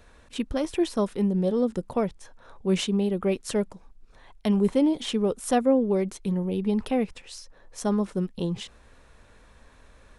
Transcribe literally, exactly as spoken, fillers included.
She placed herself in the middle of the court, where she made a great circle, and within it she wrote several words in Arabian characters, some of them ancient.